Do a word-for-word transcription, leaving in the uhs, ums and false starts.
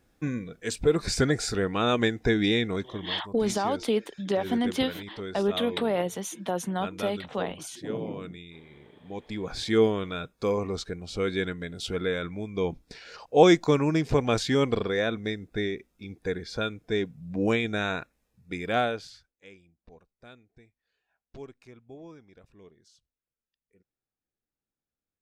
Mm, espero que estén extremadamente bien hoy con más noticias. Without it, definitive erythropoiesis does not take place. Y motivación a todos los que nos oyen en Venezuela y al mundo. Hoy con una información realmente interesante, buena, veraz e importante, porque el bobo de Miraflores